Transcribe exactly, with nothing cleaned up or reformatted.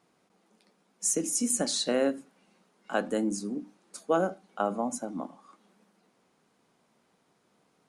Celle-ci s'achève à Denzhou, trois avant sa mort.